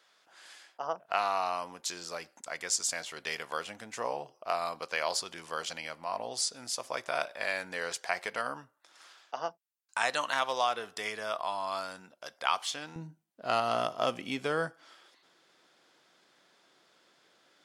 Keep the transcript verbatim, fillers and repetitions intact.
Uh-huh. Um, which is like, I guess it stands for data version control, uh, but they also do versioning of models and stuff like that. And there's Pachyderm. Uh-huh. I don't have a lot of data on adoption uh, of either.